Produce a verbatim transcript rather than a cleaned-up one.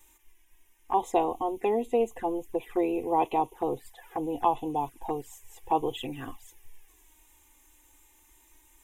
Also, on Thursdays comes the free Rodgau Post from the Offenbach Post's publishing house.